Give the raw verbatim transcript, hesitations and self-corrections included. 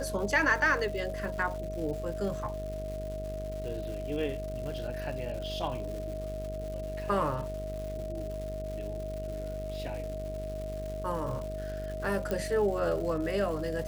从加拿大那边看大瀑布会更好。对对对，因为你们只能看见上游的部分，我们能看见瀑布流，就是下游的部分。嗯，哎，可是我我没有那个